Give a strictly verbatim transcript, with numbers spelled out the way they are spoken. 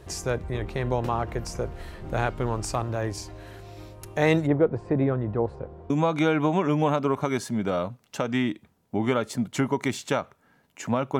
It's that, you know, Camberwell markets that, that happen on Sundays. And you've got the city on your doorstep. 음악의 앨범을 응원하도록 하겠습니다. 차디 목요일 아침 즐겁게 시작. 주말권